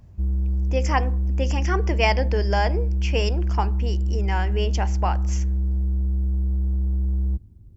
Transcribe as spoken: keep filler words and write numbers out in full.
They can, they can come together to learn, train, compete in a range of sports.